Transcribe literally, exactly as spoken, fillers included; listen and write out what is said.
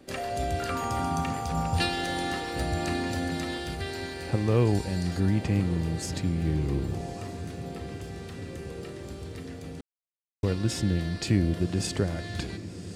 Hello and greetings to you. You are listening to The Distract